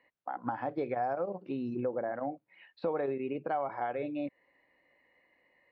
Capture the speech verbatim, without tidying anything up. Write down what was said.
ma- más allegados y lograron sobrevivir y trabajar en